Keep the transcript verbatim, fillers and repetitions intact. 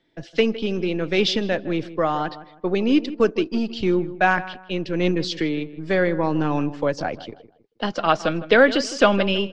thinking, the innovation that we've brought, but we need to put the E Q back into an industry very well known for its I Q. That's awesome. There are just so many